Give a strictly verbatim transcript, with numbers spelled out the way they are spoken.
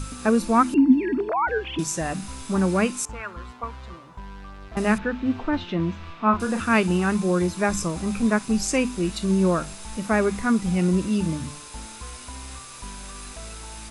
I was walking, he said, when a white sailor spoke to me, and after a few questions, offered to hide me on board his vessel and conduct me safely to New York if I would come to him in the evening.